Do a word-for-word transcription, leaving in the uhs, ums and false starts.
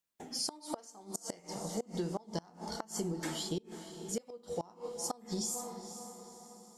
cent soixante-sept route de Vanda, tracé modifié, zéro trois, cent dix